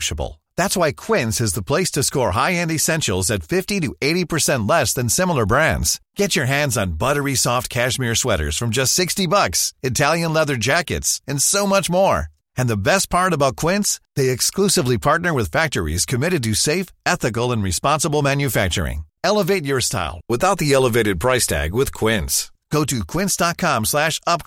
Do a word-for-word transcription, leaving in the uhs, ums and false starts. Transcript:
That's why Quince is the place to score high-end essentials at fifty to eighty percent less than similar brands. Get your hands on buttery soft cashmere sweaters from just sixty bucks, Italian leather jackets, and so much more. And the best part about Quince, they exclusively partner with factories committed to safe, ethical, and responsible manufacturing. Elevate your style without the elevated price tag with Quince. Go to quince.com slash up.